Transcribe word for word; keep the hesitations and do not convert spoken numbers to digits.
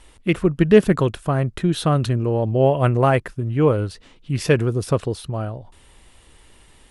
"It would be difficult to find two sons-in-law more unlike than yours," he said with a subtle smile.